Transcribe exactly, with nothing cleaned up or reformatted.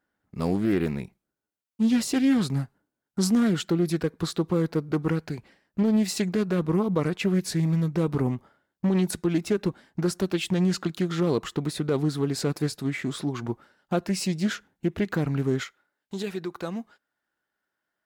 Но уверенный. Я серьезно. Знаю, что люди так поступают от доброты, но не всегда добро оборачивается именно добром. Муниципалитету достаточно нескольких жалоб, чтобы сюда вызвали соответствующую службу, а ты сидишь и прикармливаешь. Я веду к тому,